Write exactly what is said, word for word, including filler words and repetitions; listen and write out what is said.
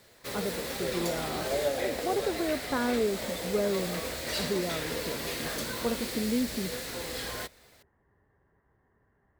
other bits of V R. What are the real barriers to growing a V R experience? What are the solutions